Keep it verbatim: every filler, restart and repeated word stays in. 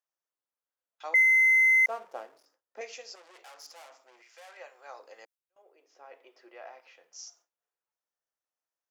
However, sometimes patients and staff may be very unwell and have no insight into their actions.